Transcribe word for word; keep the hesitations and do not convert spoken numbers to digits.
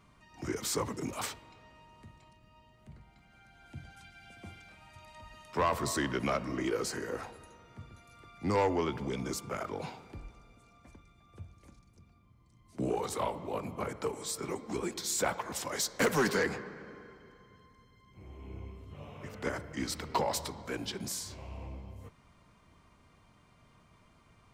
We have suffered enough. Prophecy did not lead us here, nor will it win this battle. Wars are won by those that are willing to sacrifice everything. If that is the cost of vengeance,